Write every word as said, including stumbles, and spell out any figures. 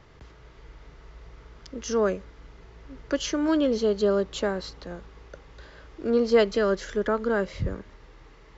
джой почему нельзя делать часто нельзя делать флюорографию